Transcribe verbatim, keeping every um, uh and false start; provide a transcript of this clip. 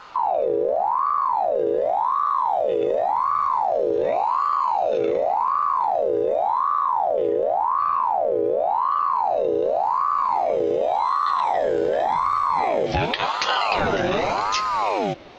The tiger.